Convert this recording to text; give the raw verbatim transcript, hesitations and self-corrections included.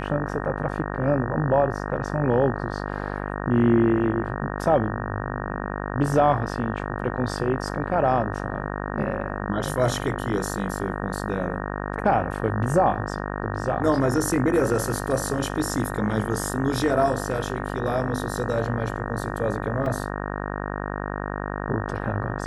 achando que você tá traficando, vambora, esses caras são loucos. E, sabe, bizarro, assim, tipo, preconceito escancarado, sabe? É... Mais forte que aqui, assim, você considera? Cara, foi bizarro, assim, foi bizarro. Não, assim. Mas assim, beleza, essa situação específica, mas você, no geral, você acha que lá é uma sociedade mais preconceituosa que a nossa? Puta, cara, agora você